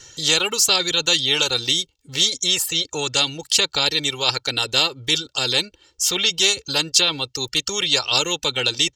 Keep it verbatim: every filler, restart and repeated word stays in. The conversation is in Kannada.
ಎರಡು ಸಾವಿರದ ಏಳರಲ್ಲಿ ವಿಇಸಿಒದ ಮುಖ್ಯ ಕಾರ್ಯನಿರ್ವಾಹಕನಾದ ಬಿಲ್ ಅಲೆನ್, ಸುಲಿಗೆ, ಲಂಚ ಮತ್ತು ಪಿತೂರಿಯ ಆರೋಪಗಳಲ್ಲಿ